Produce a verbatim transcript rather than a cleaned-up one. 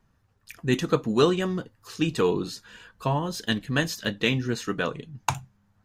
They took up William Clito's cause and commenced a dangerous rebellion.